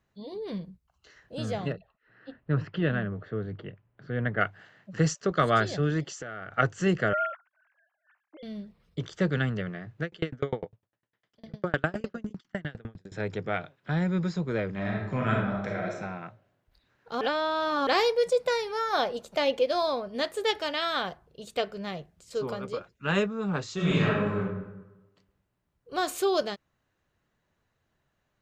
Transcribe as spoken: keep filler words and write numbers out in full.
うん。いいじうん。いや、ゃん。いでも好きじゃないの、うん。僕正直。そういうなんか、フェスとか好は正きじゃない。直さ、暑いからうん。行きたくないんだよね。だけど、やっぱライブに行きたいなと思ってて、最近やっぱ、ライブ不足だよね。コロナになったからさ。あらー、ライブ自体は行きたいけど、夏だから行きたくない。そういうそう、や感じ？っぱライブは趣味なの。まあそうだ